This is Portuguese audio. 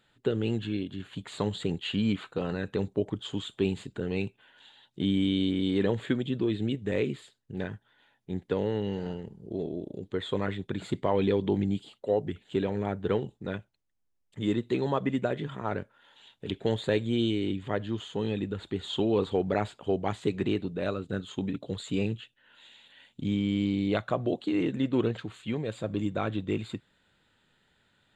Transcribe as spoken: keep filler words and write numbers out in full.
também de, de ficção científica, né? Tem um pouco de suspense também. E ele é um filme de dois mil e dez, né? Então, o, o personagem principal ele é o Dominic Cobb, que ele é um ladrão, né? E ele tem uma habilidade rara. Ele consegue invadir o sonho ali das pessoas, roubar, roubar segredo delas, né? Do subconsciente. E acabou que ele, durante o filme, essa habilidade dele se